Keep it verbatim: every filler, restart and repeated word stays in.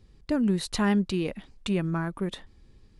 Don't lose time, dear, dear Margaret.